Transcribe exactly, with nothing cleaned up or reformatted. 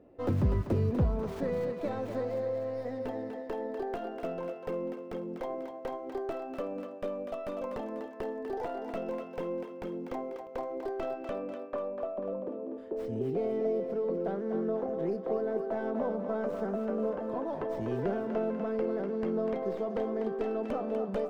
Y no sé qué hacer. Sigue disfrutando, rico la estamos pasando. ¿Cómo? Sigamos bailando, que suavemente nos vamos besando.